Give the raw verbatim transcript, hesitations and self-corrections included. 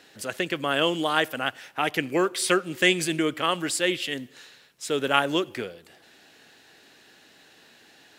As I think of my own life and I, I can work certain things into a conversation so that I look good.